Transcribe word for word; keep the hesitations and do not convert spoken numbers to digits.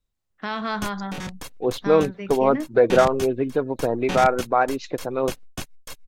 हाँ हाँ हाँ हाँ हाँ। उसमें हाँ उनको देखिए बहुत ना। बैकग्राउंड म्यूजिक, जब वो पहली बार बारिश के समय